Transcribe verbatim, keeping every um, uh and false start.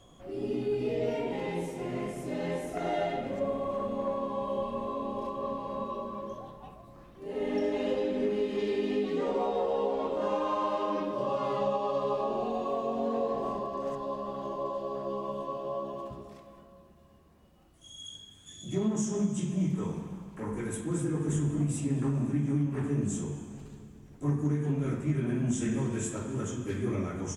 Yo no soy chiquito, porque después de lo que sufrí siendo un grillo indefenso, procuré convertirme en un señor de estatura superior a la costa.